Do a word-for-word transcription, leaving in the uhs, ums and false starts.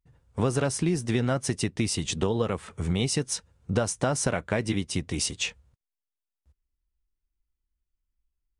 возросли с двенадцати тысяч долларов в месяц до ста сорока девяти тысяч.